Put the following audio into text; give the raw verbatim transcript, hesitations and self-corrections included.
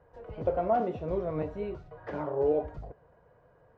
Ну так а нам еще нужно найти коробку.